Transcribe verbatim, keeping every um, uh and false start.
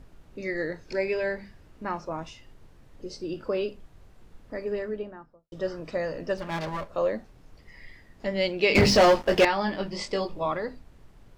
your regular mouthwash. Just the Equate regular everyday mouthwash. It doesn't care. It doesn't matter what color. And then get yourself a gallon of distilled water.